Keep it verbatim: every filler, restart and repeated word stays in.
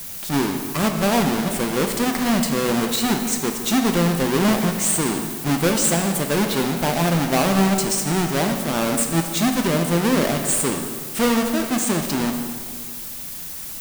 Q. Add volume for lifting contour in the cheeks with Juvederm Voluma X C. Reverse signs of aging by adding volume to smooth laugh lines with Juvederm Voluma X C. For important safety